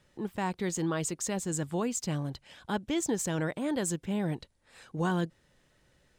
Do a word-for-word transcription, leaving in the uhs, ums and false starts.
factors in my success as a voice talent, a business owner, and as a parent. While a